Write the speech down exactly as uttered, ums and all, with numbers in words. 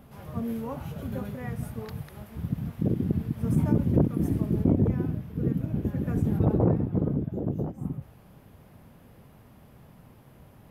O miłości do Kresów zostały tylko wspomnienia, które były przekazywane